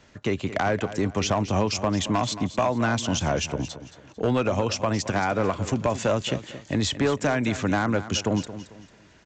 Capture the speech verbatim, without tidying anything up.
keek ik uit op de imposante hoogspanningsmast die pal naast ons huis stond. Onder de hoogspanningsdraden lag een voetbalveldje en de speeltuin die voornamelijk bestond